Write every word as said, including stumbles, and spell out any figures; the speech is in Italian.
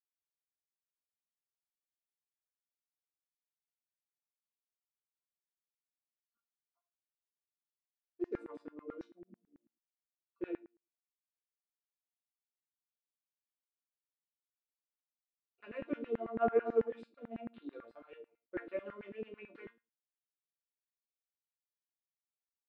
Sì, che forse non lo vedo. Sì. Aneddoti non avevo visto neanch'io, sai? Perché non mi viene in mente